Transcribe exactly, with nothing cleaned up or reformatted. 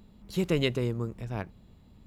เฮียใจเย็นใจเย็นมึงไอ้สัตว์